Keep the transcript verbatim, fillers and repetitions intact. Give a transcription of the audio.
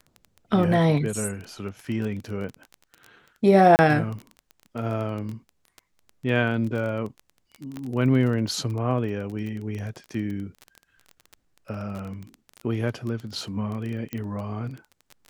Oh, yeah, nice. Better sort of feeling to it. Yeah. You know? Um, yeah, and uh, when we were in Somalia, we, we had to do, um, we had to live in Somalia, Iran,